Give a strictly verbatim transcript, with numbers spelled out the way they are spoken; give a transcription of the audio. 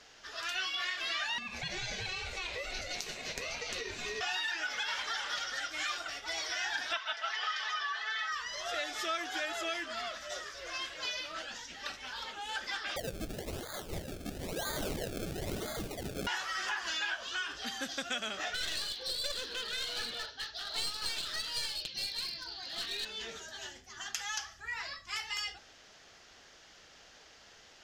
Censored, censored.